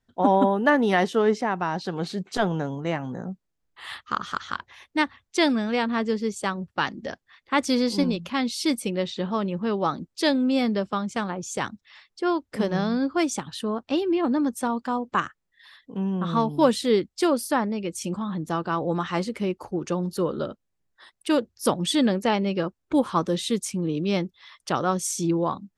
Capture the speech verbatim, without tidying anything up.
哦，那你来说一下吧，什么是正能量呢？好好好，那正能量它就是相反的，它其实是你嗯看事情的时候，你会往正面的方向来想，就可嗯能会想说，诶，没有那么糟糕吧。然后或嗯是就算那个情况很糟糕，我们还是可以苦中作乐，就总是能在那个不好的事情里面找到希望。